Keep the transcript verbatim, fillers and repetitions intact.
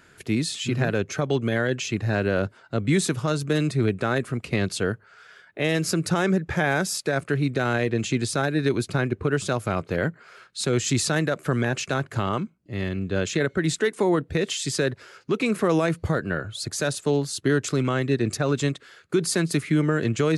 fifties. She'd mm-hmm. had a troubled marriage. She'd had an abusive husband who had died from cancer. And some time had passed after he died, and she decided it was time to put herself out there. So she signed up for Match dot com, and uh, she had a pretty straightforward pitch. She said, looking for a life partner, successful, spiritually minded, intelligent, good sense of humor, enjoys